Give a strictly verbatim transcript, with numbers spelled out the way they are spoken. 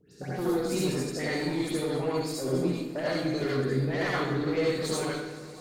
For the seasons, and we used to once a week every Thursday. Now we're demanding so much.